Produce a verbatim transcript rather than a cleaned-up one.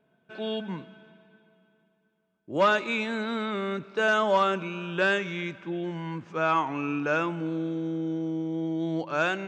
وَإِن تَوَلَّيْتُمْ فَاعْلَمُوا أَنَّ